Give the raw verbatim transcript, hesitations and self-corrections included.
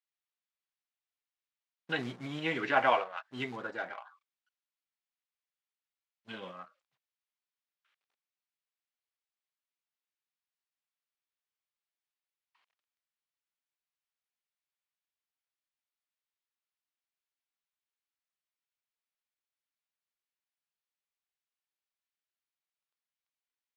那你你已经有驾照了吗？英国的驾照？没有啊。